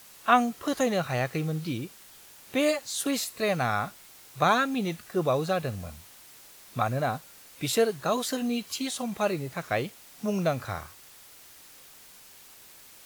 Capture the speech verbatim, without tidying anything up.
आं फोथायनो हायाखैमोन दि बे स्विस ट्रेनआ बा मिनिट गोबाव जादोंमोन, मानोना बिसोर गावसोरनि थि समफारिनि थाखाय मुंदांखा!